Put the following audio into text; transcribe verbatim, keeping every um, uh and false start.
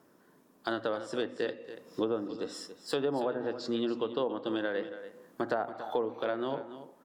あなたはすべてご存知です。それでも私たちに祈ることを求められ、また心からの